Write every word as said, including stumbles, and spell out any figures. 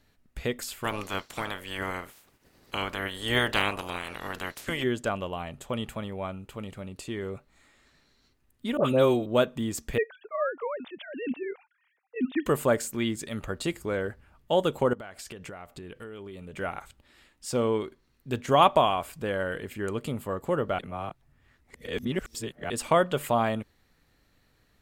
picks from the point of view of, oh, they're a year down the line, or they're two years down the line, twenty twenty-one, twenty twenty-two, you don't know what these picks are going to turn into. In Superflex leagues in particular, all the quarterbacks get drafted early in the draft. So the drop-off there, if you're looking for a quarterback, it's hard to find